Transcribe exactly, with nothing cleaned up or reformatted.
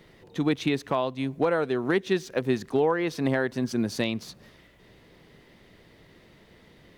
to which he has called you? What are the riches of his glorious inheritance in the saints?